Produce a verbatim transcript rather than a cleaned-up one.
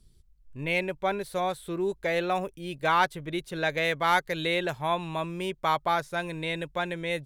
नेनपनसँ सुरुह कयलहुँ ई गाछ वृक्ष लगयबाक लेल हम मम्मी पापा सङ्ग नेनपनमे